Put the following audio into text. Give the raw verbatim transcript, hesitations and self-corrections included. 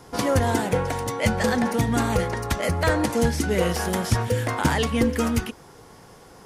Llorar de tanto amar, de tantos besos, alguien con quien